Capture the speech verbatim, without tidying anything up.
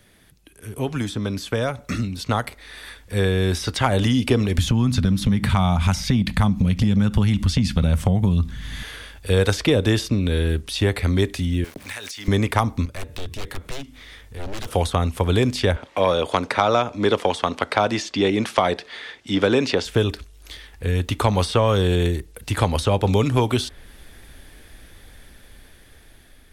åbenlyse, men svære snak, øh, så tager jeg lige igennem episoden til dem, som ikke har, har set kampen og ikke lige er med på helt præcis, hvad der er foregået. Øh, der sker det sådan øh, cirka midt i en halv time inde i kampen, at øh, Diakhaby, øh, midterforsvaren for Valencia, og øh, Juan Cala, midterforsvaren fra Cadiz, de er i en fight i Valencias felt. Øh, de, kommer så, øh, de kommer så op og mundhugges.